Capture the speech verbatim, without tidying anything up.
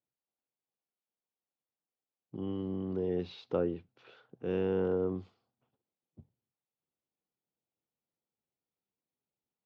إمم، ماشي طيب. آمم